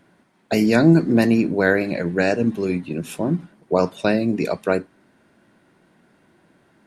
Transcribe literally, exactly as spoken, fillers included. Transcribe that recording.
A young many wearing a red and blue uniform while playing the upright